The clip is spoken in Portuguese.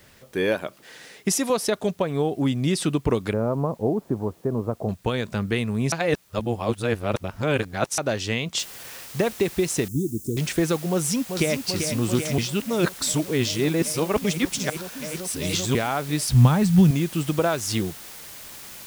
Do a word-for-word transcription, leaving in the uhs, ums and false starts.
Terra. E se você acompanhou o início do programa, ou se você nos acompanha também no Instagram da gente, deve ter percebido que a gente fez algumas enquetes nos últimos dias sobre os aves mais bonitos do Brasil.